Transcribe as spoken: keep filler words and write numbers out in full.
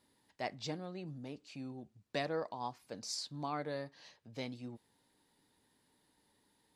that generally make you better off and smarter than you